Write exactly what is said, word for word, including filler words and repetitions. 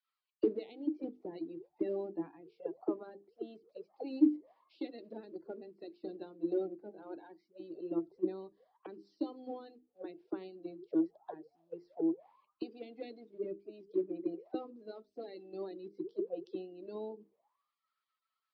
If there are any tips that you feel that I should have covered, please, please, please share them down in the comment section down below, because I would actually love to know, and someone might find it just as useful. If you enjoyed this video, please give it a thumbs up so I know I need to keep making, you know,